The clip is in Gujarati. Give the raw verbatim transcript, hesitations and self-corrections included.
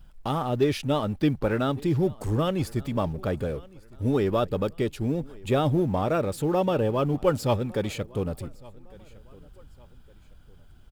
આ આદેશના અંતિમ પરિણામથી હું ઘૃણાની સ્થિતિમાં મુકાઈ ગયો. હું એવા તબક્કે છું જ્યાં હું મારા રસોડામાં રહેવાનું પણ સહન કરી શકતો નથી.